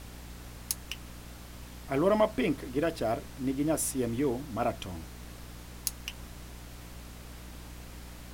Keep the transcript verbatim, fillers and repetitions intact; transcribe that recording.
Alwora ma Pink gi Rachar nigi nya C M U maratong.